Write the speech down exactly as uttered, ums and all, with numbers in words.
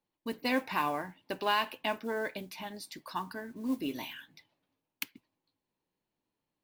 With their power, the Black Emperor intends to conquer Movieland.